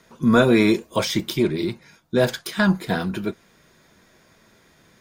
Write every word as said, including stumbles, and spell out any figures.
Moe Oshikiri left CamCam to become